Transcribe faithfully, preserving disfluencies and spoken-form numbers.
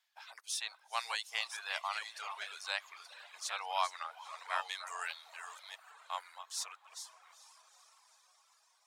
one hundred percent. One way you can do that, I know you do it with Zach, and so do I when I, when I remember, and I'm sort of